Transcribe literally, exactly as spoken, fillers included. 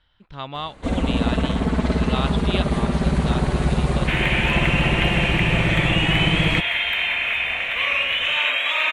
थमां होने आह्‌ली राश्ट्री आमदन दर तकरीबन